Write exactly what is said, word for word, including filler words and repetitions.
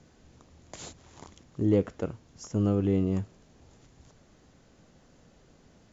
лектор становление